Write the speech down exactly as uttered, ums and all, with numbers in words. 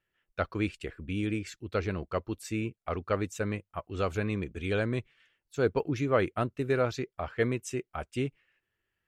Takových těch bílých s utaženou kapucí a rukavicemi a uzavřenými brýlemi, co je používají antiviraři a chemici a ti,